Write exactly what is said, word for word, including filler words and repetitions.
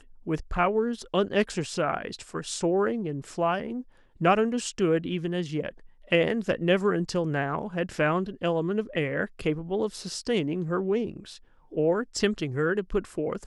with powers unexercised for soaring and flying, not understood even as yet, and that never until now had found an element of air capable of sustaining her wings, or tempting her to put forth